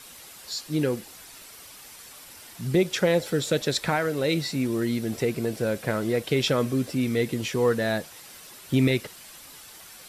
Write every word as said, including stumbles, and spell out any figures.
you know, big transfers such as Kyron Lacy were even taken into account. You had Kayshon Boutte making sure that he make